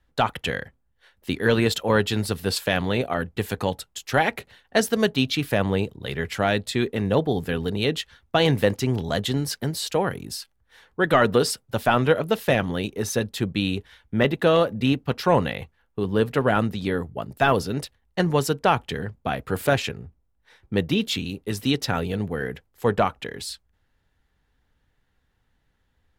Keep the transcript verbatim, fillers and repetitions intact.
Doctor. The earliest origins of this family are difficult to track, as the Medici family later tried to ennoble their lineage by inventing legends and stories. Regardless, the founder of the family is said to be Medico di Patrone, who lived around the year one thousand and was a doctor by profession. Medici is the Italian word for doctors.